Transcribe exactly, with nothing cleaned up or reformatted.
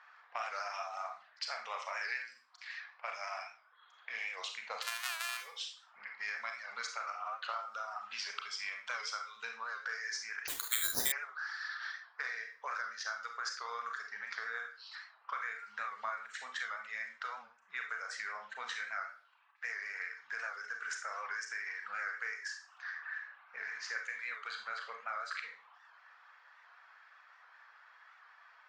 para San Rafael, para eh, Hospital San Dios. El día de mañana estará acá la vicepresidenta de salud del nueve P S y el equipo financiero, eh, organizando pues todo lo que tiene que ver con el normal funcionamiento y operación funcional de, de la red de prestadores de nueve P S. Eh, se ha tenido pues unas jornadas que